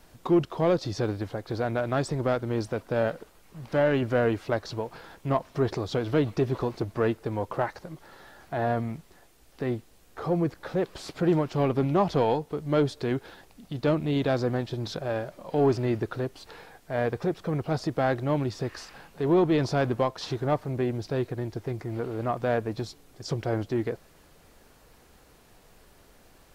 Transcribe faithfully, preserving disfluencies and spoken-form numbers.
good quality set of deflectors, and a nice thing about them is that they're very, very flexible, not brittle, so it's very difficult to break them or crack them. Um, they come with clips, pretty much all of them, not all, but most do. You don't need, as I mentioned, uh, always need the clips. Uh, the clips come in a plastic bag, normally six. They will be inside the box. You can often be mistaken into thinking that they're not there. They just they sometimes do get